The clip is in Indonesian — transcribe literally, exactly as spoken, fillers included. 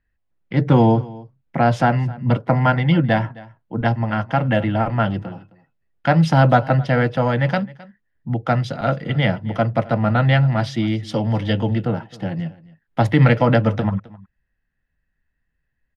Itu perasaan berteman ini udah udah mengakar dari lama gitu loh. Kan sahabatan cewek cowok ini kan bukan se- eh, ini ya, bukan pertemanan yang masih seumur jagung gitu lah istilahnya. Pasti mereka udah berteman.